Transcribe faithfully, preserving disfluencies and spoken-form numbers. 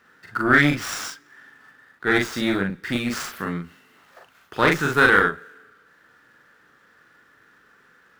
to Greece. Grace to you and peace from places that are